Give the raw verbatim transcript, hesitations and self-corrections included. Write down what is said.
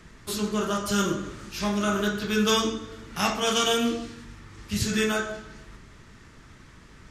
পরিশ্রম করে যাচ্ছেন সংগ্রামী নেতৃবৃন্দ। আপনারা জানেন কিছুদিন